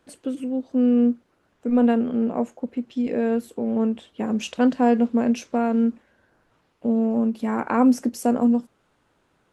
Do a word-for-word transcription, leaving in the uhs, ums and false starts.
besuchen, wenn man dann auf Koh Phi Phi ist und ja, am Strand halt nochmal entspannen. Und ja, abends gibt es dann auch noch